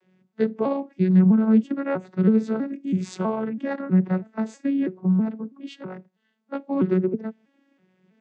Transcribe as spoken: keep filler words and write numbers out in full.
باقی نمونه‌هایی که به رفتار بزرگ ایثارگرانه در فصل یکم مربوط می‌شود و قول داده بودم